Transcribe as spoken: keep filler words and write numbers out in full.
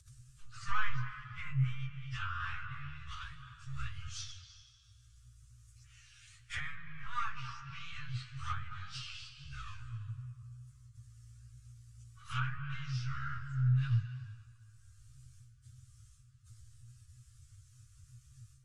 Christ, and he died in my place, and washed me as white as snow. I deserve nothing.